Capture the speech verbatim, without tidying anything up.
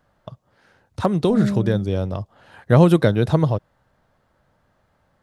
他们都是抽电子烟的，然后就感觉他们好